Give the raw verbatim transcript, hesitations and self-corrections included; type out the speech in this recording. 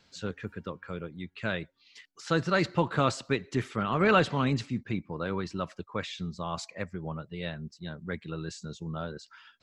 cooker dot co dot U K. So today's podcast is a bit different. I realise when I interview people, they always love the questions I ask everyone at the end. You know, regular listeners will know this.